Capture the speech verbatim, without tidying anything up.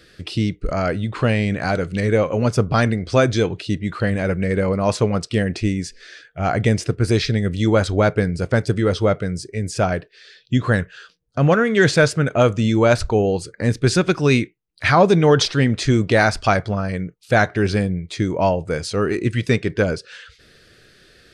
keep uh, Ukraine out of NATO, and wants a binding pledge that will keep Ukraine out of NATO, and also wants guarantees uh, against the positioning of U S weapons, offensive U S weapons inside Ukraine. I'm wondering your assessment of the U S goals, and specifically how the Nord Stream two gas pipeline factors into all of this, or if you think it does.